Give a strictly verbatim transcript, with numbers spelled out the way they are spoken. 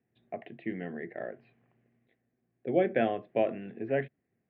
up to two memory cards. The white balance button is actually